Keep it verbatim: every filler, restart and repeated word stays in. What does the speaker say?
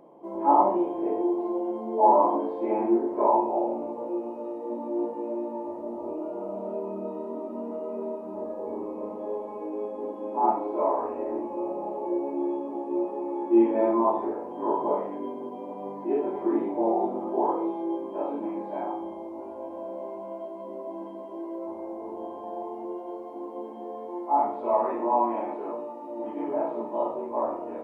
How many pigs are on the standard dog home? I'm sorry, Annie. Steve Van Muster, your question. If a tree falls in the forest, does it make a sound? I'm sorry, wrong answer. We do have some lovely barbecues.